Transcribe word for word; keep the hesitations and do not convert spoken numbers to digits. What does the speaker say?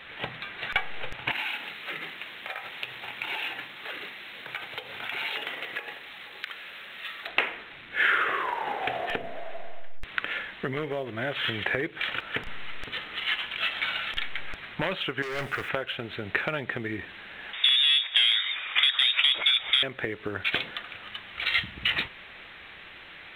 Remove all the masking tape. Most of your imperfections in cutting can be sandpaper.